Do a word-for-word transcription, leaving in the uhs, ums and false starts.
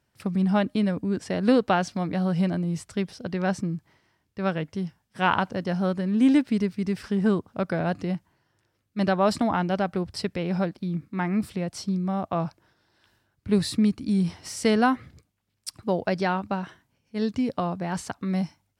få min hånd ind og ud, så jeg lød bare, som om jeg havde hænderne i strips, og det var sådan, det var rigtig rart, at jeg havde den lille bitte, bitte frihed at gøre det. Men der var også nogle andre, der blev tilbageholdt i mange flere timer, og blev smidt i celler, hvor at jeg var heldig at være sammen med